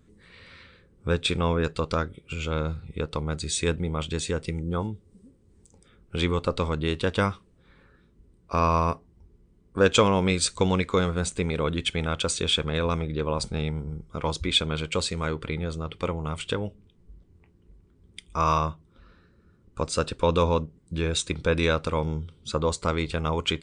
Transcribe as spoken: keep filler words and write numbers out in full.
Väčšinou je to tak, že je to medzi siedmym až desiatym dňom života toho dieťaťa a väčšinou my komunikujeme s tými rodičmi najčastejšie mailami, kde vlastne im rozpíšeme, že čo si majú priniesť na tú prvú návštevu a v podstate po dohode s tým pediatrom sa dostavíte na určitý